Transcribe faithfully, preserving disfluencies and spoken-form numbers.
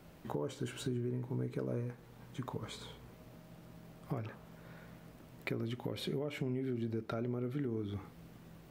de costas para vocês verem como é que ela é de costas. Olha, aquela de costas. Eu acho um nível de detalhe maravilhoso.